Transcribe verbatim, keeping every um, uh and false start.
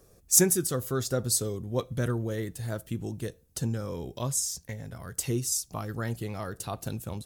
Since it's our first episode, what better way to have people get to know us and our tastes by ranking our top ten films